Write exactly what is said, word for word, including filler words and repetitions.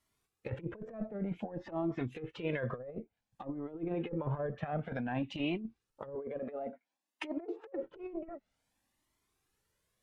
If he puts out thirty-four songs and fifteen are great, are we really going to give him a hard time for the nineteen? Or are we going to be like, give me fifteen,